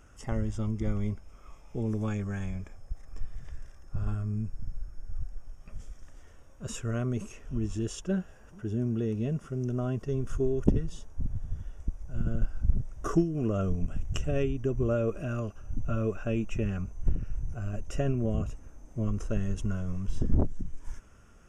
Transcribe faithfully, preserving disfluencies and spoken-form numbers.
carries on going all the way around. Um, a ceramic resistor, presumably again from the nineteen forties. Uh, Coolom, K O O L O H M, uh, ten watt, one thousand ohms.